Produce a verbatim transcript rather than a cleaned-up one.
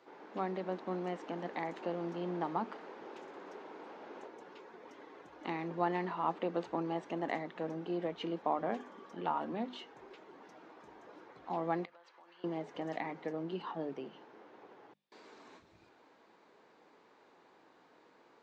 One table spoon मैं इसके अंदर ऐड करूँगी नमक and one and half table spoon मैं इसके अंदर ऐड करूँगी रेड चिली पाउडर, लाल मिर्च, और वन टेबल स्पून ही मैं इसके अंदर ऐड करूँगी हल्दी।